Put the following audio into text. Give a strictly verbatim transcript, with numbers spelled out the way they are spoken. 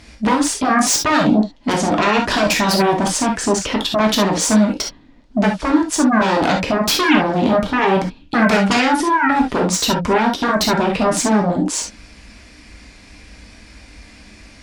Thus, in Spain, as in all countries where the sex is kept much out of sight, the thoughts of men are continually employed in devising methods to break into their concealments.